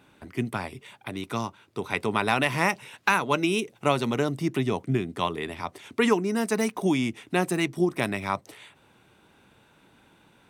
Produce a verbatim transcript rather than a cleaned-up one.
ขึ้นไปอันนี้ก็ตัวใครตัวมันแล้วนะฮะอ่ะวันนี้เราจะมาเริ่มที่ประโยคหนึ่งก่อนเลยนะครับประโยคนี้น่าจะได้คุยน่าจะได้พูดกันนะครับ